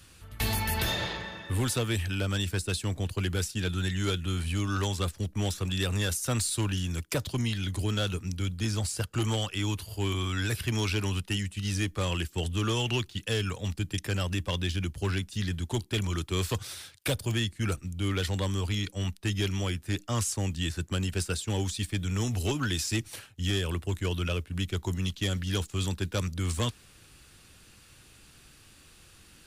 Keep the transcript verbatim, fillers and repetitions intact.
Vous le savez, la manifestation contre les bassines a donné lieu à de violents affrontements samedi dernier à Sainte-Soline. quatre mille grenades de désencerclement et autres lacrymogènes ont été utilisées par les forces de l'ordre qui, elles, ont été canardées par des jets de projectiles et de cocktails Molotov. Quatre véhicules de la gendarmerie ont également été incendiés. Cette manifestation a aussi fait de nombreux blessés. Hier, le procureur de la République a communiqué un bilan faisant état de vingt